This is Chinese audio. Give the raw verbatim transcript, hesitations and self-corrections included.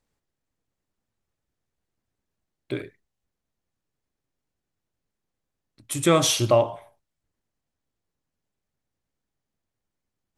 对，就就要十刀。